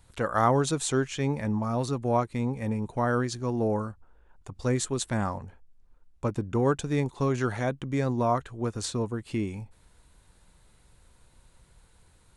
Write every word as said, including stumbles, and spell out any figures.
After hours of searching and miles of walking and inquiries galore, the place was found, but the door to the enclosure had to be unlocked with a silver key.